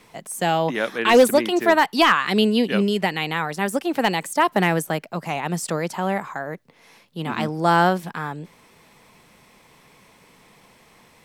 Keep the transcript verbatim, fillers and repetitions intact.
So yep, I was looking for that. Yeah. I mean, you, yep. you need that nine hours. And I was looking for the next step and I was like, okay, I'm a storyteller at heart. You know, mm-hmm. I love, um,